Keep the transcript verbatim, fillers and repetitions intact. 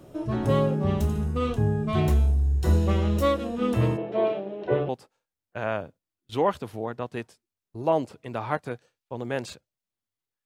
God uh, zorgt ervoor dat dit landt in de harten van de mensen.